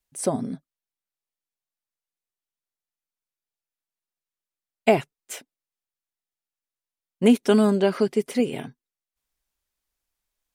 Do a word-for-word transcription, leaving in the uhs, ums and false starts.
Son. ett. nittonhundrasjuttiotre.